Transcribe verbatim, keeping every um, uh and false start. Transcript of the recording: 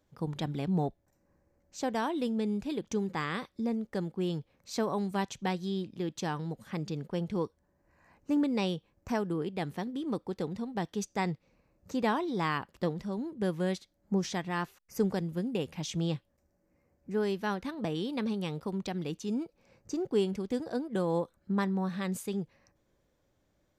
không không một. Sau đó, Liên minh thế lực trung tả lên cầm quyền sau ông Vajpayee lựa chọn một hành trình quen thuộc. Liên minh này theo đuổi đàm phán bí mật của Tổng thống Pakistan, khi đó là Tổng thống Pervez Musharraf xung quanh vấn đề Kashmir. Rồi vào tháng bảy năm hai không không chín, chính quyền Thủ tướng Ấn Độ Manmohan Singh